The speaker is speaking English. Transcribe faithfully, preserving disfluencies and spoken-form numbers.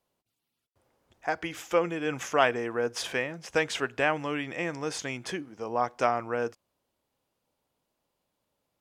Happy Phone It In Friday, Reds fans. Thanks for downloading and listening to the Locked On Reds